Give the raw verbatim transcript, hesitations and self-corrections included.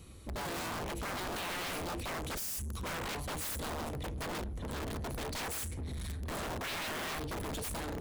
if you're on there, you can just pull up my face and pick them up on a different desk, um, where you can just um,